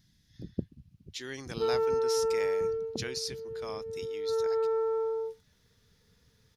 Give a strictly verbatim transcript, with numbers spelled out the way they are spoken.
During the Lavender Scare, Joseph McCarthy used ac-